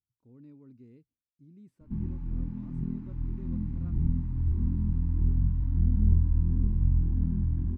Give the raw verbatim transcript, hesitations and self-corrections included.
ಕೋಣೆ ಒಳಗೆ ಇಲಿ ಸತ್ತಿರೋ ಥರ ವಾಸನೆ ಬರ್ತಿದೆ ಒಂಥರ.